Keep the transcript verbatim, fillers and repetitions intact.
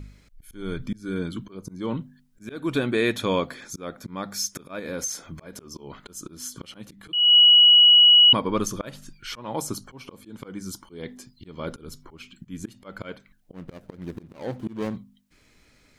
für diese super Rezension. Sehr guter N B A-Talk, sagt Max drei S. Weiter so. Das ist wahrscheinlich die kürzeste, aber das reicht schon aus. Das pusht auf jeden Fall dieses Projekt hier weiter. Das pusht die Sichtbarkeit und da freue ich mich auf jeden Fall auch drüber.